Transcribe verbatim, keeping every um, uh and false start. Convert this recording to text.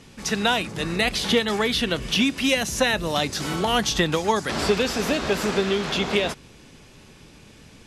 Tonight, the next generation of G P S satellites launched into orbit. So this is it. This is the new G P S.